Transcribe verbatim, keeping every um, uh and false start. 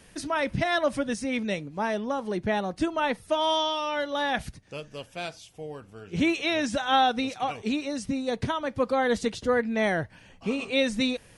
Here's my panel for this evening, my lovely panel. To my far left, the the fast forward version. He is uh, the uh, he is the uh, comic book artist extraordinaire. He is the